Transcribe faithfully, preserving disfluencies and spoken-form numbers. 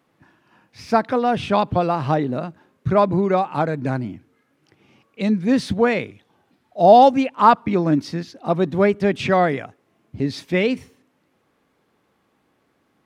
Sakala shapala haila prabhura aradhani. In this way, all the opulences of Advaita Acharya, his faith,